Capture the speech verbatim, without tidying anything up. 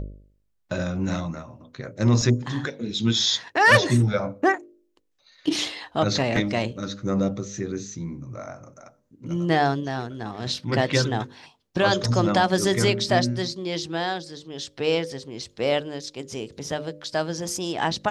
Ah, não, não, não quero. A não ser que tu queiras, mas acho que não. Ok, Acho que, ok. acho que não dá para ser assim, não dá, não dá, não dá. Não, não, não, aos Mas pecados não. quero, aos Pronto, pecados como não, estavas eu a dizer que quero gostaste que. das minhas mãos, dos meus pés, das minhas pernas, quer dizer, pensava que gostavas assim às